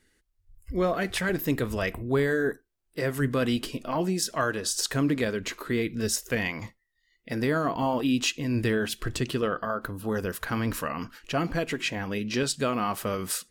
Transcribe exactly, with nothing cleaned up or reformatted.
Well, I try to think of like where everybody can, all these artists come together to create this thing, and they are all each in their particular arc of where they're coming from. John Patrick Shanley just got off of